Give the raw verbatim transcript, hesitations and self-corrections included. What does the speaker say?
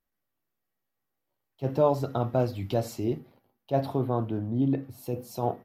quatorze impasse du Cassé, quatre-vingt-deux mille sept cents